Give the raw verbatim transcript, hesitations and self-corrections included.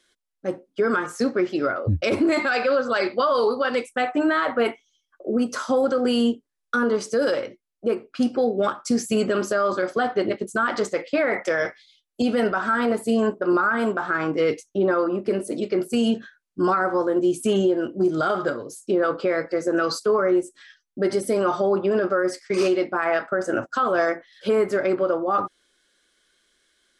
like, you're my superhero. And then, like, it was like, whoa, we wasn't expecting that, but we totally understood. Like, people want to see themselves reflected. And if it's not just a character, even behind the scenes, the mind behind it, you know, you can, you can see Marvel and D C, and we love those, you know, characters and those stories, but just seeing a whole universe created by a person of color, kids are able to walk.